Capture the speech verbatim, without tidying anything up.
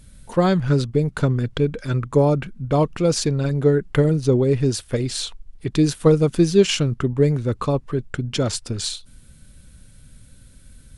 Crime has been committed, and God, doubtless in anger, turns away his face. It is for the physician to bring the culprit to justice.